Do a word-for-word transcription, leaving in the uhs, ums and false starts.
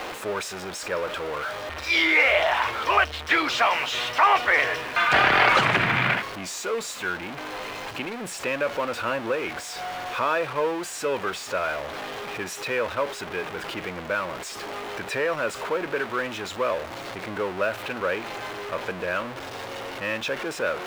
forces of Skeletor. Yeah! Let's do some stomping! He's so sturdy, he can even stand up on his hind legs. Hi-ho Silver style. His tail helps a bit with keeping him balanced. The tail has quite a bit of range as well. It can go left and right, up and down. And check this out.